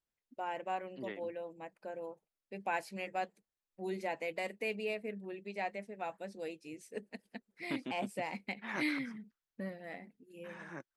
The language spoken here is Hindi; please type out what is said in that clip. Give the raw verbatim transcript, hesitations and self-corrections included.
बार बार उनको जी। बोलो मत करो, फिर पांच मिनट बाद भूल जाते हैं, डरते भी है फिर भूल भी जाते हैं, फिर वापस वही चीज। ऐसा है। तो ये है।